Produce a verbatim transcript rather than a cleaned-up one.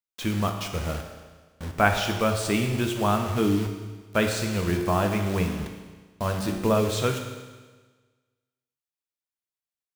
too much for her, and Bathsheba seemed as one who, facing a reviving wind, finds it blow so